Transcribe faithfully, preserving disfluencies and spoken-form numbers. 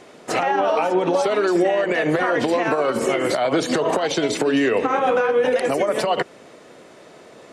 I would like Senator Warren and Mayor Bloomberg, uh, this question is for you. I want to talk